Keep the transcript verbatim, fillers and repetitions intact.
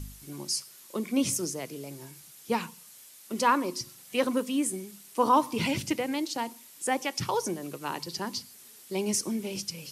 muss und nicht so sehr die Länge. Ja, und damit wäre bewiesen, worauf die Hälfte der Menschheit seit Jahrtausenden gewartet hat. Länge ist unwichtig.